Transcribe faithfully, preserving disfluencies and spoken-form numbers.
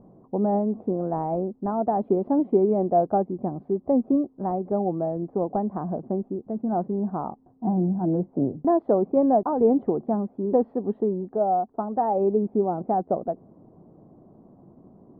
我们请来南澳大学商学院的高级讲师邓欣来跟我们做观察和分析。邓欣老师你好。哎，你好 Lucy。那首先呢，澳联储降息，这是不是一个房贷利息往下走的？